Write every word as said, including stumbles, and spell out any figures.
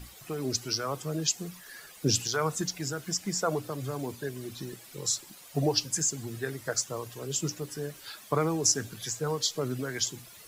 Той унищожава това нещо, унищожава всички записки и само там двама от неговите помощници са го видели как става това нещо, защото се правилно се е притеснявал, че това веднага ще